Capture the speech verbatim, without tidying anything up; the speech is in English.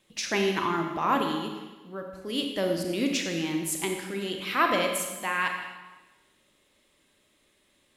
train our body, replete those nutrients, and create habits that